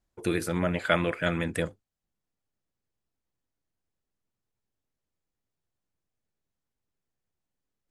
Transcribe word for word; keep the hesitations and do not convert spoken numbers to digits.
estuviesen manejando realmente.